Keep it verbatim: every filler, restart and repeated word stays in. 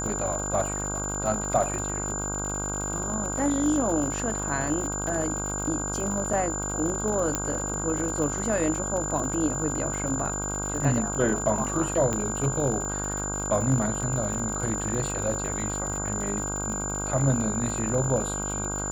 会到大学当大学结束。哦，但是这种社团呃今后在工作的或者是走出校园之后绑定也会比较深吧，就大家、嗯、对绑出校园之后绑定蛮深的，因为可以直接写在简历上，因为、嗯、他们的那些 robots 是